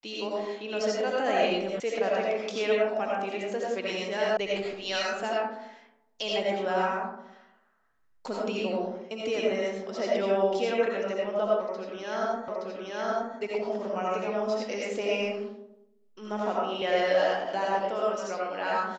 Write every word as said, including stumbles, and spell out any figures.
y no se trata de ello, se trata de que quiero compartir esta experiencia de crianza en ayuda contigo, ¿entiendes? O sea, yo quiero que nos demos la oportunidad, oportunidad de conformar, digamos, este, una familia, de darle todo nuestro amor a